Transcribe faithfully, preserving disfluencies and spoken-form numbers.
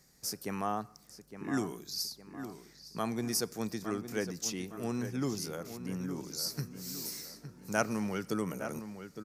se chema Lose. M-am gândit să pun titlul predicii, un loser din Lose. Dar nu multă lume.